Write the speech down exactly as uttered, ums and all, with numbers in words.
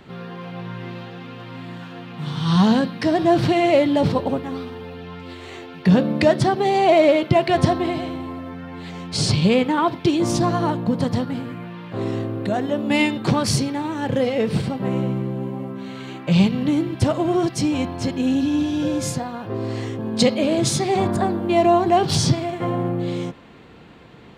akka lafee lafa onaa gaggatamee dagatamee seenaa abdiinsaa guutatamee galmeen kosinaa reeffamee eennin ta'uuti itti dhiisa jedhee seexan yeroo labsee